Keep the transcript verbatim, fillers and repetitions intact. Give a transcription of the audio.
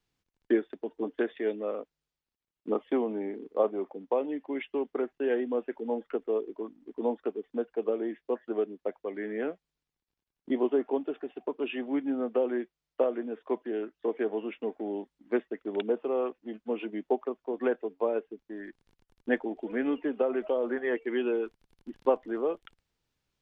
тие се под концесија на на силни авиокомпании кои што пред се имаат економската економската сметка дали е исплатлива една таква линија. И во тој контекст се покажи воиднина дали таа линија Скопје Софија воздушно околу двесте километра или можеби пократко од лето дваесет и неколку минути, дали таа линија ќе биде исплатлива.